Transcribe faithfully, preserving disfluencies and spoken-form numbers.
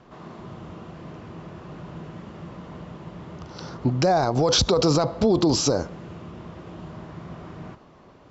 да вот что то запутался